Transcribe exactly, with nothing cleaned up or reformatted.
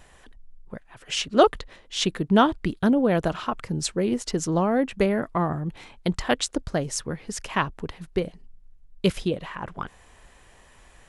Wherever she looked, she could not be unaware that Hopkins raised his large bare arm and touched the place where his cap would have been, if he had had one.